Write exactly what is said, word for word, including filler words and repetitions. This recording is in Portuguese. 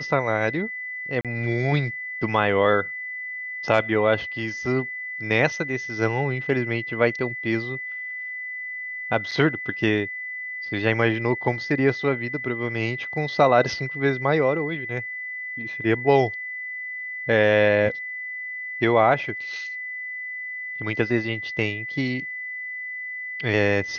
salário é muito maior, sabe? Eu acho que isso, nessa decisão, infelizmente, vai ter um peso absurdo, porque você já imaginou como seria a sua vida, provavelmente, com um salário cinco vezes maior hoje, né? E seria bom. É, eu acho que muitas vezes a gente tem que é,